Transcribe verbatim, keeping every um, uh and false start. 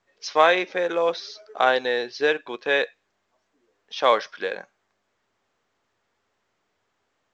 zweifellos eine sehr gute Schauspielerin.